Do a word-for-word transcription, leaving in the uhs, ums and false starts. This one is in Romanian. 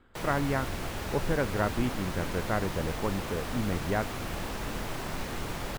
Australia oferă gratuit interpretare telefonică imediat